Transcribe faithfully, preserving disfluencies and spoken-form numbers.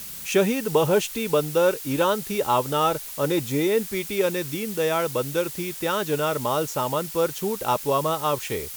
શહીદ બહષ્ટી બંદર ઈરાનથી આવનાર અને જેએનપીટી અને દીનદયાળ બંદરથી ત્યાં જનાર માલસામાન પર છૂટ આપવામાં આવશે.